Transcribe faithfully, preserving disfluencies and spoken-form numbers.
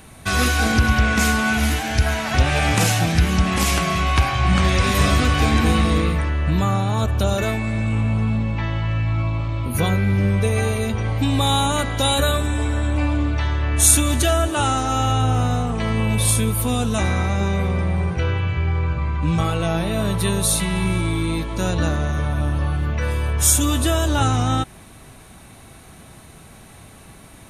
Mataram Vande Mataram Sujala Suphala मलयज Sheetla Sujala.